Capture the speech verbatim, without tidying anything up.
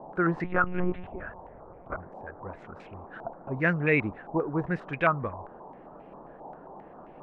There is a young lady here, Clement said restlessly. A young lady w- with Mister Dunbar.